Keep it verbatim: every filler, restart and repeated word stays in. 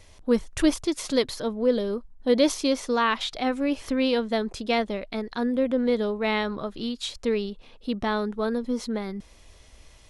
With twisted slips of willow, Odysseus lashed every three of them together, and under the middle ram of each three he bound one of his men.